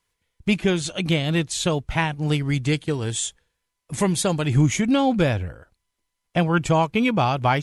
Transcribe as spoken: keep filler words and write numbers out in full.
because, again, it's so patently ridiculous from somebody who should know better. And we're talking about, by